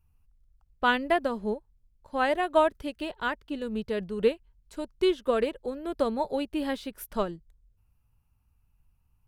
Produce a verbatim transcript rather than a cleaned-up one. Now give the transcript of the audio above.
পাণ্ডাদহ খয়রাগড় থেকে আট কিলোমিটার দূরে ছত্তিশগড়ের অন্যতম ঐতিহাসিক স্থল।